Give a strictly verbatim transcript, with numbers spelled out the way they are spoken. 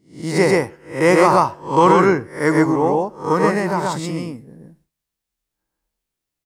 이제 내가 너를 애굽으로 꺼내라 하시니